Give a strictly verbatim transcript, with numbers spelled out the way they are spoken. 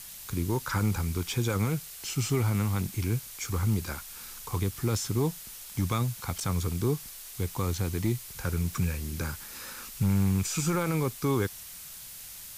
그리고 간 담도 췌장을 수술하는 일을 주로 합니다. 거기에 플러스로 유방, 갑상선도 외과 의사들이 다루는 분야입니다. 음, 수술하는 것도 외...